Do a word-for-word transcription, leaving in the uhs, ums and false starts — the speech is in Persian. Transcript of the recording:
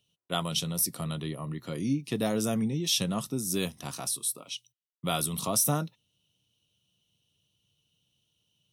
روانشناسی کانادایی آمریکایی که در زمینه شناخت ذهن تخصص داشت و از اون خواستند